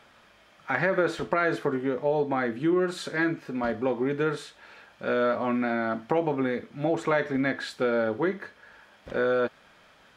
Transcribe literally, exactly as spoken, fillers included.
I have a surprise for you, all my viewers and my blog readers, uh, on uh, probably most likely next uh, week. Uh,